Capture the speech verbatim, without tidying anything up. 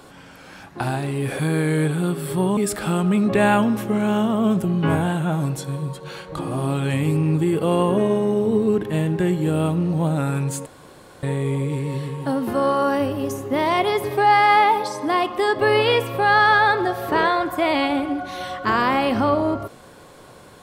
I heard a voice coming down from the mountains, calling the old and the young ones. A voice that is fresh like the breeze from the fountain. I hope